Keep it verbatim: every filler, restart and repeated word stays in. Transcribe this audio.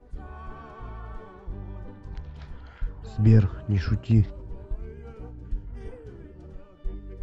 сбер не шути